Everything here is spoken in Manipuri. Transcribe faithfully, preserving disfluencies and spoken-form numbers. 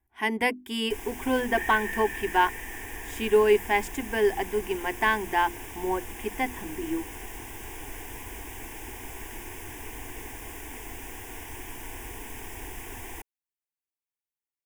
ꯍꯟꯗꯛꯀꯤ ꯎꯈ꯭ꯔꯨꯜꯗ ꯄꯥꯡꯊꯣꯛꯈꯤꯕ ꯁꯤꯔꯣꯏ ꯐꯦꯁꯇꯤꯚꯦꯜ ꯑꯗꯨꯒꯤ ꯃꯇꯥꯡꯗ ꯃꯣꯠ ꯈꯤꯇ ꯊꯝꯕꯤꯌꯨ꯫